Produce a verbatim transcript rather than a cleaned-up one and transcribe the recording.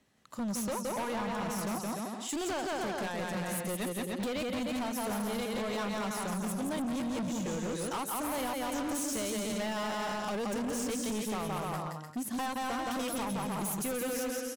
Konusu oryantasyon. Şunu da tekrar etmek isterim. Gerek meditasyon, gerek oryantasyon. Biz bunları niye konuşuyoruz? Aslında yaptığımız şey veya aradığımız şey keyif almak. Biz hayattan keyif almak istiyoruz.